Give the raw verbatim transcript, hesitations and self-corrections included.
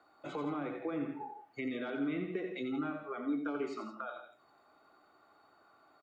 en forma de cuenco, generalmente en una ramita horizontal.